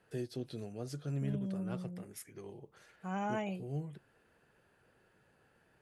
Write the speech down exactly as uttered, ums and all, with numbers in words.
成長というのを間近にうー見ることはなかったんん。ですけど、もうはい。これ、